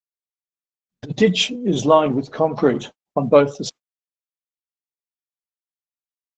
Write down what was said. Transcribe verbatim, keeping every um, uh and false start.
The ditch is lined with concrete on both the